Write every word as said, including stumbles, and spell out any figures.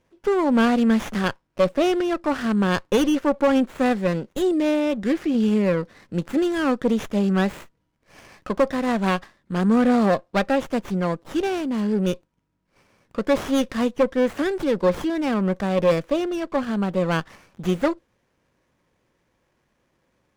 いっぷんを回りました。エフエム 横浜 はちじゅうよんてんなな いいね Good for you みつみがお送りしています。ここからは守ろう私たちの綺麗な海。今年開局さんじゅうごしゅうねんを迎える エフエム 横浜では持続